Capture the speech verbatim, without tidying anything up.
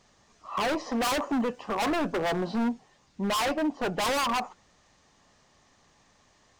Heiß laufende Trommelbremsen neigen zur dauerhaften